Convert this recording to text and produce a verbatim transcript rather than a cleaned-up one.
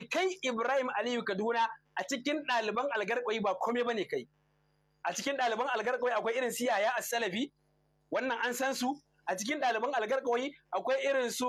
kai Ibrahim Aliyu Kaduna a cikin ɗaliban Algarƙwai ba komai bane kai. A cikin ɗaliban Algarƙwai akwai irin su Yahaya As-Salafi, wannan an san su. A cikin ɗaliban Algarƙwai akwai irin su